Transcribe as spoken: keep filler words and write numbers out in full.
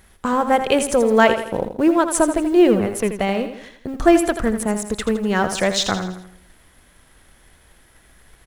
Ah, that is delightful. We want something new, answered they, and placed the princess between the outstretched arms.